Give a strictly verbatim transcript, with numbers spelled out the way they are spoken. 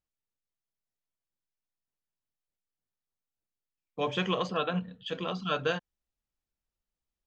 هو بشكل اسرع ده، شكل اسرع ده